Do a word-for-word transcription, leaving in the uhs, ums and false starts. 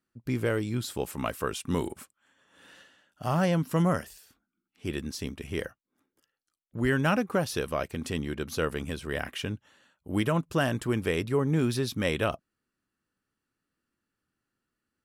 be very useful for my first move. I am from Earth. He didn't seem to hear. We're not aggressive, I continued, observing his reaction. We don't plan to invade. Your news is made up.